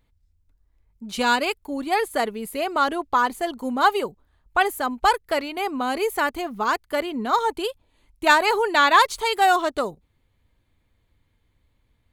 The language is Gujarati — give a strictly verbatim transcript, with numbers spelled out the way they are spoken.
જ્યારે કુરિયર સર્વિસે મારું પાર્સલ ગુમાવ્યું પણ સંપર્ક કરીને મારી સાથે વાત કરી નહોતી ત્યારે હું નારાજ થઈ ગયો હતો.